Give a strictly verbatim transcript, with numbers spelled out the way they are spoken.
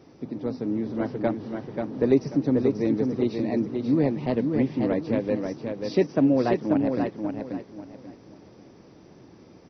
Speaking to us on News from Africa, the latest in terms of the investigation, and you have had a briefing right here that shed some more light on what happened.